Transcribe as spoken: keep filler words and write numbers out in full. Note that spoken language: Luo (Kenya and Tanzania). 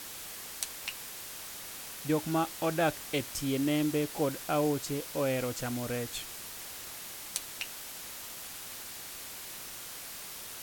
Jok ma odak e tie nembe kod aoche ohero chamo rech.